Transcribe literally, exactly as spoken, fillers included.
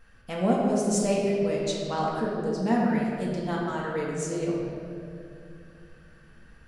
And what was the statement which, while it crippled his memory, it did not moderate his zeal?